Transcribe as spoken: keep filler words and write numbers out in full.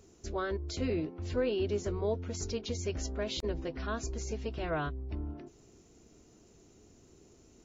one, two, three. It is a more prestigious expression of the car-specific error.